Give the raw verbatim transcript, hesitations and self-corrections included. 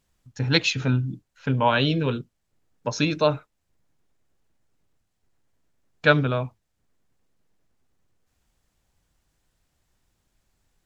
ما تهلكش في ال- في المواعين والبسيطة. كمل اه.